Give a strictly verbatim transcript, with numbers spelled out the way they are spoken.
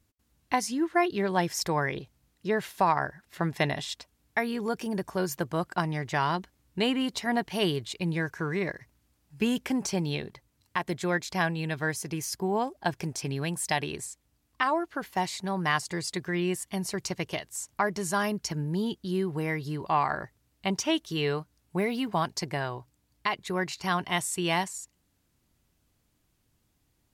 As you write your life story, you're far from finished. Are you looking to close the book on your job? Maybe turn a page in your career? Be continued at the Georgetown University School of Continuing Studies. Our professional master's degrees and certificates are designed to meet you where you are and take you where you want to go. At Georgetown S C S,